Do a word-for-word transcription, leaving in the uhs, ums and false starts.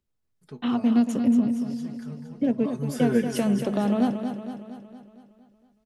とか、あの夏、やぐちゃんとか、あのな、